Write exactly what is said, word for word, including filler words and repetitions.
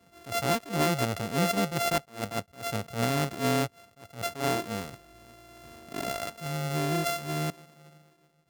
A flat margin can easily be separated by some Command E or Control E.